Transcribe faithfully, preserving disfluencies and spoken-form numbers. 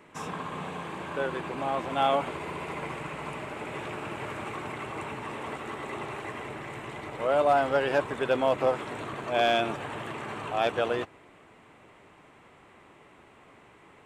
thirty-two miles an hour. Well, I am very happy with the motor, and I believe